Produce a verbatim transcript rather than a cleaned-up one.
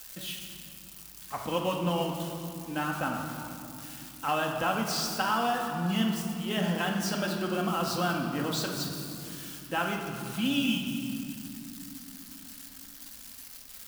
a probodnout Nátana. Ale David stále v něm je hranice mezi dobrem a zlem v jeho srdci. David ví,